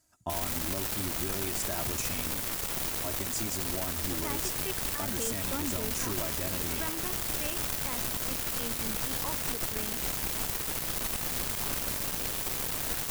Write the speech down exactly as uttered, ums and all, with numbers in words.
on Loki really establishing, like in season one, he was understanding his own true identity. From the Space Statistics Agency of Ukraine.